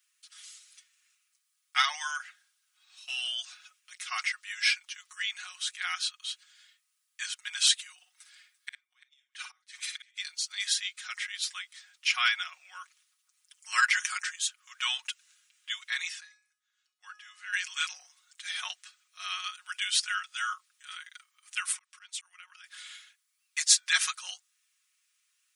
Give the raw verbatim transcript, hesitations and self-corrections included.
Our whole contribution to greenhouse gases is minuscule. And when you talk to Canadians and they see countries like China or larger countries who don't do anything or do very little to help uh, reduce their their uh, their footprints or whatever, they, it's difficult